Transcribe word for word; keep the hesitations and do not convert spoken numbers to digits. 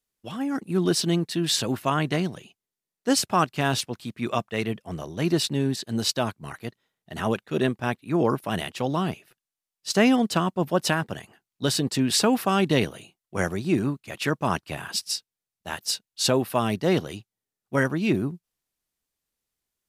why aren't you listening to SoFi Daily? This podcast will keep you updated on the latest news in the stock market and how it could impact your financial life. Stay on top of what's happening. Listen to SoFi Daily wherever you get your podcasts. That's SoFi Daily wherever you